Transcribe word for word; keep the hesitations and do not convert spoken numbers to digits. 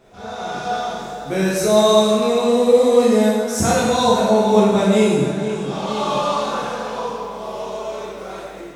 به زانوی سرباه ام البنین